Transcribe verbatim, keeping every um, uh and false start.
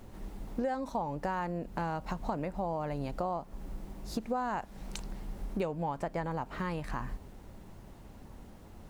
เรื่องของการพักผ่อนไม่พออะไรเงี้ยก็คิดว่าเดี๋ยวหมอจัดยานอนหลับให้ค่ะ